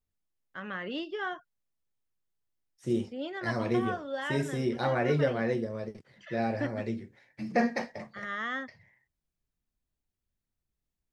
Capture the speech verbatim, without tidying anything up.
Amarilla. Sí, Sí, no es me pongas a amarillo. dudar, Sí, no me sí, gusta este amarillo, amarillo. amarillo, amarillo. Claro, es amarillo. Ah,